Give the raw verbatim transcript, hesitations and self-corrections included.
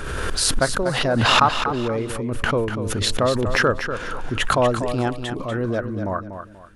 Speckle had hopped away from a toad with a startled chirp, which caused Ant to utter that remark.